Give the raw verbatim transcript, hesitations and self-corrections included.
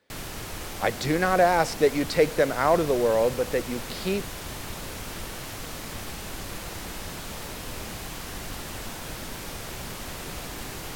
I do not ask that you take them out of the world, but that you keep